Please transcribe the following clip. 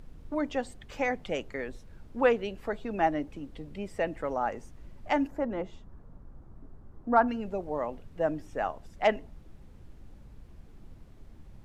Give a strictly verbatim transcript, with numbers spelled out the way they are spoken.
We're just caretakers waiting for humanity to decentralize and finish running the world themselves. And